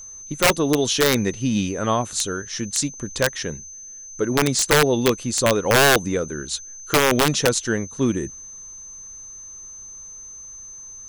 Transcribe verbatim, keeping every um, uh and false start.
He felt a little shame that he, an officer, should seek protection, but when he stole a look he saw that all the others, Colonel Winchester included,